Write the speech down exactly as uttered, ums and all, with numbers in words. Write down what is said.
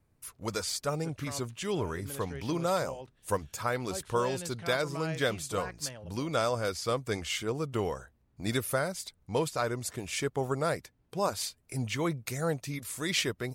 with a stunning piece of jewelry from Blue Nile. From timeless pearls to dazzling gemstones, Blue Nile has something she'll adore. Need it fast? Most items can ship overnight. Plus, enjoy guaranteed free shipping